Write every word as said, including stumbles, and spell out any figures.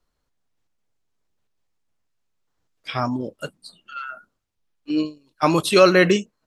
खामो अच्छा, हम्म, खामोशी ऑलरेडी।